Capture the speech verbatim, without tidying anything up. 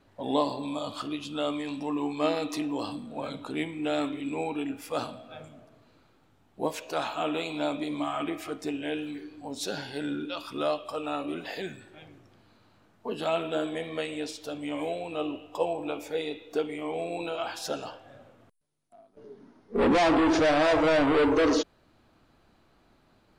اللهم أخرجنا من ظلمات الوهم وأكرمنا بنور الفهم وافتح علينا بمعرفة العلم وسهل أخلاقنا بالحلم واجعلنا ممن يستمعون القول فيتبعون أحسنه. وبعد، فهذا هو الدرس